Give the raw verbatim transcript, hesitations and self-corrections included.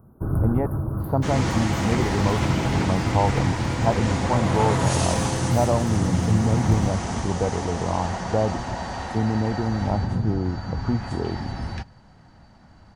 And yet, sometimes these negative emotions, we might call them, have an important role in our life, not only in enabling us to feel better later on, but in enabling us to appreciate